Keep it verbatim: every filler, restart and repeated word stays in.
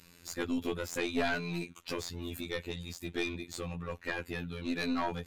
scaduto da sei anni, ciò significa che gli stipendi sono bloccati al duemilanove.